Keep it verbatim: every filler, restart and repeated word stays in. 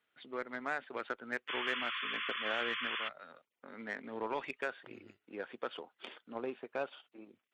duerme más, vas a tener problemas y enfermedades neuro, ne, neurológicas y, uh-huh. y así pasó. No le hice caso y